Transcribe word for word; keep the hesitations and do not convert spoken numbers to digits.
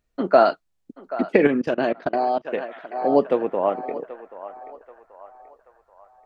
なんか、見てるんじゃないかなって思ったことはあるけど。